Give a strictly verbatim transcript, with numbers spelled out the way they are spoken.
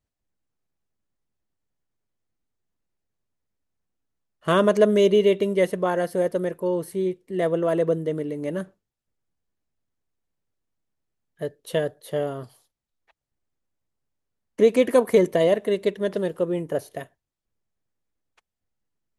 हाँ मतलब मेरी रेटिंग जैसे बारह सौ है तो मेरे को उसी लेवल वाले बंदे मिलेंगे ना। अच्छा अच्छा। क्रिकेट कब खेलता है यार? क्रिकेट में तो मेरे को भी इंटरेस्ट है।